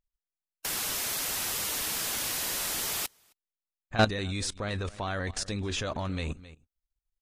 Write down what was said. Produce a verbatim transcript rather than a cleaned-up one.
How dare you spray the fire extinguisher on me?